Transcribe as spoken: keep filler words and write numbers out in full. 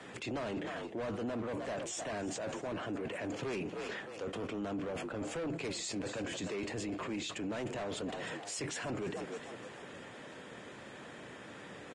fifty-nine, while the number of deaths stands at one hundred three. The total number of confirmed cases in the country to date has increased to nine thousand six hundred.